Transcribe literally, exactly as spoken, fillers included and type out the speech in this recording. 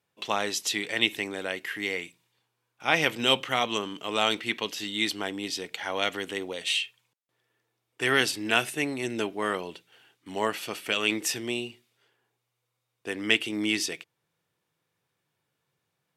applies to anything that I create. I have no problem allowing people to use my music however they wish. There is nothing in the world more fulfilling to me than making music.